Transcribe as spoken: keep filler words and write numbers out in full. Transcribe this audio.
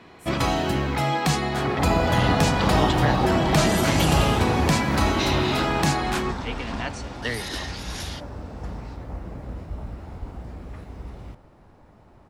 Take it and that's it. There you go.